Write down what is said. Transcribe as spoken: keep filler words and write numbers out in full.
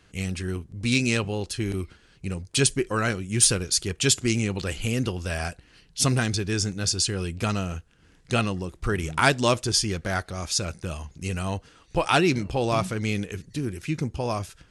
Andrew, being able to, you know, just be, or I, you said it, Skip, just being able to handle that. Sometimes it isn't necessarily gonna gonna look pretty. I'd love to see a back offset though, you know. I'd even pull off. I mean, if, dude, if you can pull off